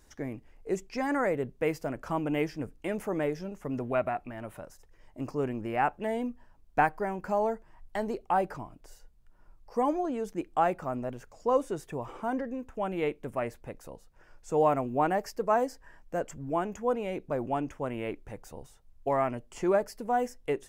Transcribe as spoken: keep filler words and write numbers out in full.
screen is generated based on a combination of information from the web app manifest, including the app name, background color, and the icons. Chrome will use the icon that is closest to one hundred twenty-eight device pixels. So on a one X device, that's one twenty-eight by one twenty-eight pixels. Or on a two X device, it's